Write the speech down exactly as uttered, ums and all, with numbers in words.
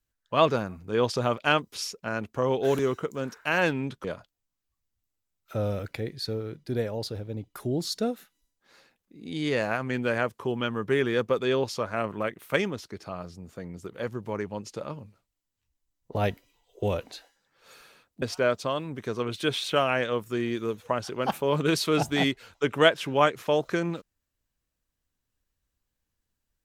Well done. They also have amps and pro audio equipment and yeah. Uh, okay, so do they also have any cool stuff? Yeah, I mean, they have cool memorabilia, but they also have like famous guitars and things that everybody wants to own. Like what? Missed out on because I was just shy of the, the price it went for. This was the, the Gretsch White Falcon.